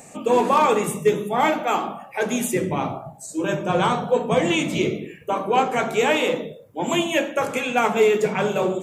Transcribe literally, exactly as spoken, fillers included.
तौबा और इस्तिगफार का हदीस पाक सूरह तलाक को पढ़ लीजिए। तकवा का क्या है? वमन यत्तकिल्लाह यजअल लहू